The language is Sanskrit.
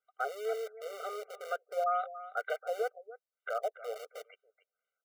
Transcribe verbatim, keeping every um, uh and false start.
अन्यम् सिंहम् इति मत्वा अकथयत् कः भ्रमति।